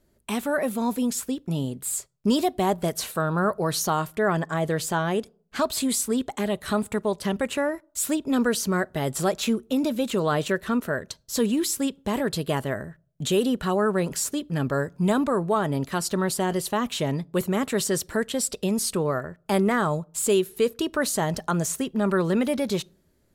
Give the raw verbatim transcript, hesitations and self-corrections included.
Ever-evolving sleep needs. Need a bed that's firmer or softer on either side? Helps you sleep at a comfortable temperature? Sleep Number Smart Beds let you individualize your comfort, so you sleep better together. J D Power ranks Sleep Number number one in customer satisfaction with mattresses purchased in-store. And now, save fifty percent on the Sleep Number limited edition.